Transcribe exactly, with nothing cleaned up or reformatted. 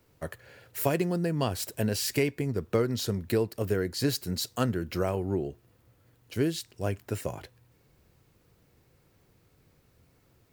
fighting when they must and escaping the burdensome guilt of their existence under drow rule. Drizzt liked the thought.